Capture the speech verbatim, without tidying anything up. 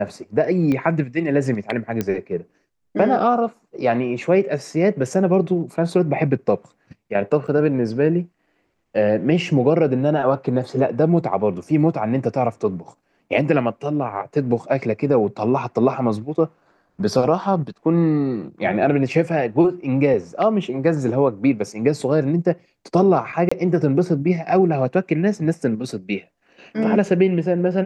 نفسي. ده اي حد في الدنيا لازم يتعلم حاجه زي كده. فانا امم اعرف يعني شويه اساسيات، بس انا برضو في نفس الوقت بحب الطبخ. يعني الطبخ ده بالنسبه لي آه، مش مجرد ان انا اوكل نفسي، لا ده متعه برضه، في متعه ان انت تعرف تطبخ. يعني انت لما تطلع تطبخ اكله كده وتطلعها تطلعها مظبوطه، بصراحه بتكون، يعني انا بالنسبه شايفها جزء انجاز، اه مش انجاز اللي هو كبير، بس انجاز صغير ان انت تطلع حاجه انت تنبسط بيها، او لو هتوكل ناس الناس تنبسط بيها. فعلى امم سبيل المثال مثلا